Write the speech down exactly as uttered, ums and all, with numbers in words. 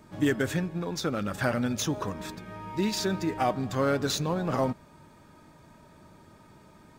Wir befinden uns in einer fernen Zukunft. Dies sind die Abenteuer des neuen Raum...